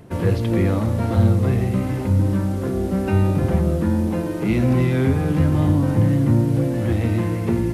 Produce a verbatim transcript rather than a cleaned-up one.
Best be on my way in the early morning.